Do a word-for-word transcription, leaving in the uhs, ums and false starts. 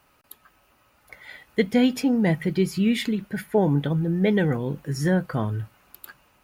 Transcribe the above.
The dating method is usually performed on the mineral zircon.